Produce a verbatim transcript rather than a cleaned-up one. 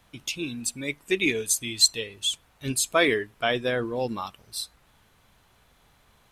Teens make videos these days, inspired by their role models.